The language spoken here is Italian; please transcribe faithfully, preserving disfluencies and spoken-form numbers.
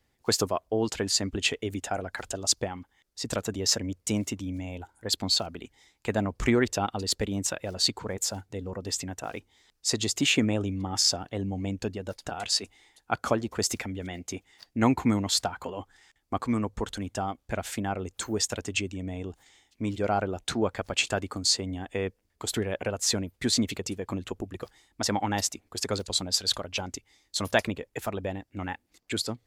Questo va oltre il semplice evitare la cartella spam. Si tratta di essere emittenti di email responsabili, che danno priorità all'esperienza e alla sicurezza dei loro destinatari. Se gestisci email in massa è il momento di adattarsi. Accogli questi cambiamenti, non come un ostacolo, ma come un'opportunità per affinare le tue strategie di email, migliorare la tua capacità di consegna e costruire relazioni più significative con il tuo pubblico. Ma siamo onesti, queste cose possono essere scoraggianti. Sono tecniche e farle bene non è, giusto?